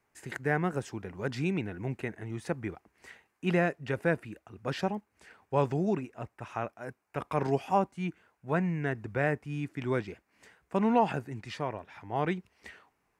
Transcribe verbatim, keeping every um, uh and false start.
استخدام غسول الوجه من الممكن أن يسبب إلى جفاف البشرة وظهور التقرحات والندبات في الوجه، فنلاحظ انتشار الحمار